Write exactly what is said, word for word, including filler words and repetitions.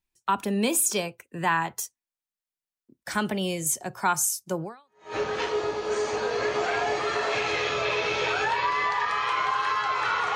optimistic that companies across the world.